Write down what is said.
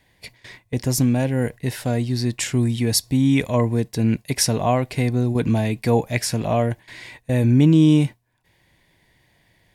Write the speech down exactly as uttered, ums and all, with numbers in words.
It doesn't matter if I use it through U S B or with an X L R cable with my Go X L R uh, Mini.